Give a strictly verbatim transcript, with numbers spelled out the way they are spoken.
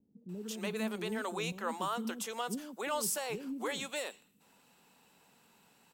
Maybe they haven't been here in a week or a month or two months. We don't say, where you been?